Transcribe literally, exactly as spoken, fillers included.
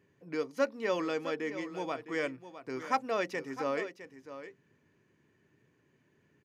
được rất nhiều lời mời đề nghị mua bản quyền từ khắp nơi trên thế giới.